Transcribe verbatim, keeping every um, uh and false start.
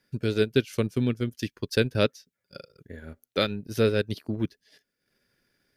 ein Percentage von fünfundfünfzig Prozent hat, äh, ja. dann ist das halt nicht gut.